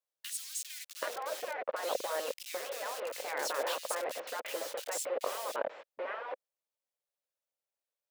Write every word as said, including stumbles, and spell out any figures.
As a listener to Climate One, we know you care about how climate disruption is affecting all of us, now